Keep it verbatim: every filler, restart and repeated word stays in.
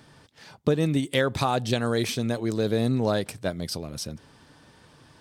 But in the AirPod generation that we live in, like, that makes a lot of sense.